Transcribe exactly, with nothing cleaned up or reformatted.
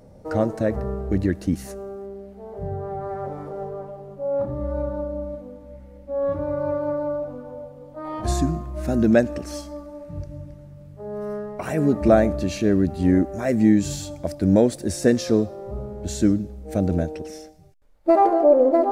contact with your teeth. Soon, fundamentals. I would like to share with you my views of the most essential bassoon fundamentals.